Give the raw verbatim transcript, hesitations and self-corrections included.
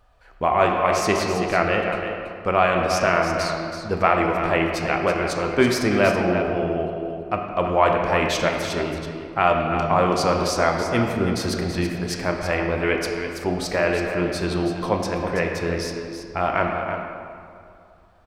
well, I, I sit in organic, but I understand the value of paid to that, whether it's on a boosting level or a, a wider paid strategy. Um, I also understand what influencers can do for this campaign, whether it's full-scale influencers or content creators, uh, and